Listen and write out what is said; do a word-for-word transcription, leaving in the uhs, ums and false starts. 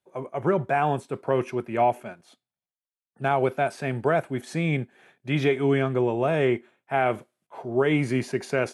a, a real balanced approach with the offense. Now, with that same breath, we've seen D J Uiagalelei have crazy success